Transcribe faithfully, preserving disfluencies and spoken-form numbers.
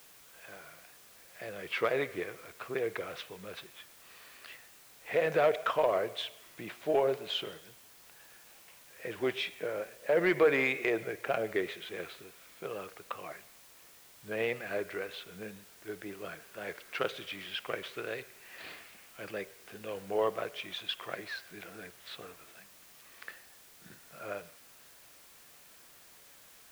uh, and I try to give a clear gospel message. Hand out cards before the sermon, in which uh, everybody in the congregation is asked to fill out the card. Name, address, and then there'll be life. I've trusted Jesus Christ today. I'd like to know more about Jesus Christ, you know, that sort of a thing. Uh,